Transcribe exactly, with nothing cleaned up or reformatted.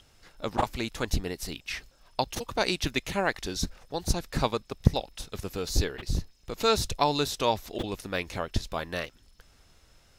of roughly twenty minutes each. I'll talk about each of the characters once I've covered the plot of the first series. But first, I'll list off all of the main characters by name.